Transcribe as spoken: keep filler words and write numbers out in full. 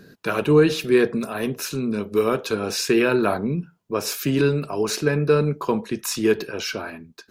Dadurch werden einzelne Wörter sehr lang, was vielen Ausländern kompliziert erscheint.